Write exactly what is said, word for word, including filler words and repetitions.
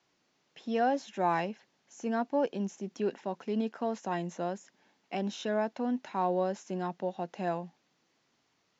Peirce Drive Singapore Institute for Clinical Sciences and Sheraton Towers Singapore Hotel